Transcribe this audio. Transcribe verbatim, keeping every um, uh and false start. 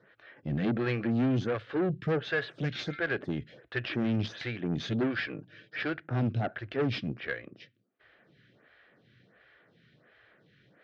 enabling the user full process flexibility to change sealing solution should pump application change.